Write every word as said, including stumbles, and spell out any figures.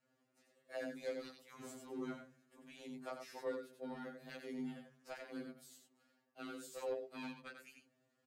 and we are not used to, uh, to being cut short or having time limits. Uh, so, uh, but we